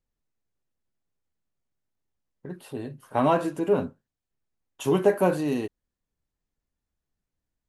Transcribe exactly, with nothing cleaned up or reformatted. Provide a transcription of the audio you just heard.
그렇지. 강아지들은 죽을 때까지